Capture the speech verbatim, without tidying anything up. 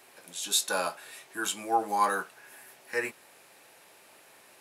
It's just, uh, here's more water heading